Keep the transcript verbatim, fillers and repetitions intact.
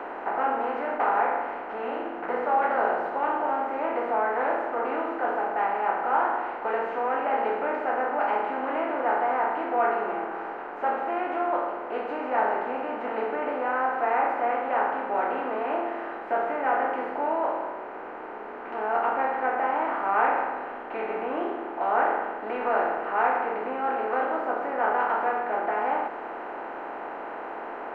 का major part कि disorders, कौन कौन से डिसऑर्डर्स प्रोड्यूस कर सकता है आपका कोलेस्ट्रॉल या लिपिड्स अगर वो एक्यूमुलेट हो जाता है आपकी बॉडी में। सबसे जो एक चीज़ याद रखिए कि जो लिपिड या फैट्स है ये आपकी बॉडी में सबसे ज़्यादा किसको अफेक्ट करता है, हार्ट, किडनी और लीवर। हार्ट, किडनी और लीवर को सबसे ज़्यादा अफेक्ट करता है